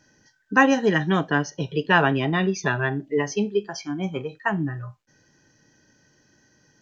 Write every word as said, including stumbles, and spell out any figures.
Varias de las notas explicaban y analizaban las implicaciones del escándalo.